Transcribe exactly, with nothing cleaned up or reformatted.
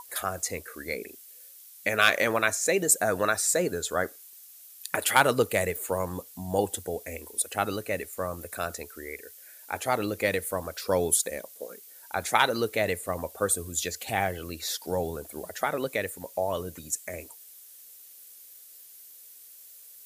content creating. And I and when I say this, uh, when I say this, right, I try to look at it from multiple angles. I try to look at it from the content creator. I try to look at it from a troll standpoint. I try to look at it from a person who's just casually scrolling through. I try to look at it from all of these angles.